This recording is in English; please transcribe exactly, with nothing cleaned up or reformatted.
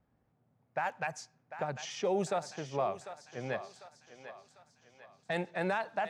That, that's, God shows us his love in this. And, and that, that's